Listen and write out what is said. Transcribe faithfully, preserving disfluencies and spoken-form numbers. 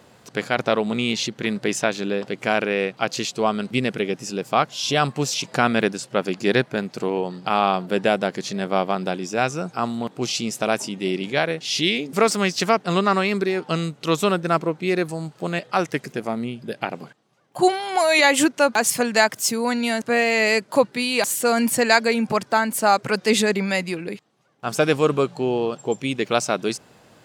pe harta României și prin peisajele pe care acești oameni bine pregătiți le fac. Și am pus și camere de supraveghere pentru a vedea dacă cineva vandalizează. Am pus și instalații de irigare și vreau să mai zic ceva, în luna noiembrie, într-o zonă din apropiere, vom pune alte câteva mii de arbori. Cum îi ajută astfel de acțiuni pe copii să înțeleagă importanța protejării mediului? Am stat de vorbă cu copiii de clasa a doua